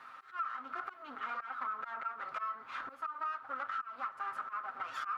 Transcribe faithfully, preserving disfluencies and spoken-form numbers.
ค่ะอันนี้ก็เป็นหนึ่งไฮไลท์ของโรงแรมเราเหมือนกันไม่ทราบว่าคุณลูกค้าอยากจะสปาแบบไหนคะ